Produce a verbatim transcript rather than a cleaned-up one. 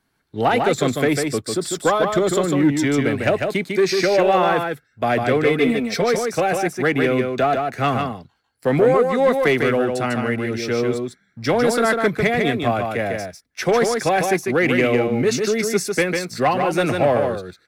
Like, like us on Facebook, Facebook subscribe to us on YouTube, and help keep this show alive by donating at choice classic radio dot com. For more of your favorite old-time radio shows, join us in our companion podcast, Choice Classic Radio, Mystery, Suspense, Dramas, and Horrors.